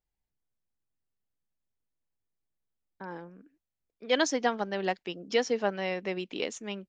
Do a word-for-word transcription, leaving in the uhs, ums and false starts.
Am, yo no soy tan fan de Blackpink, yo soy fan de, de B T S, me, en-